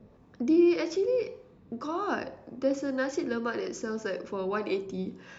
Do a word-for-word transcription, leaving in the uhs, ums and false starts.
they actually got there's a nasi lemak that sells like for one eighty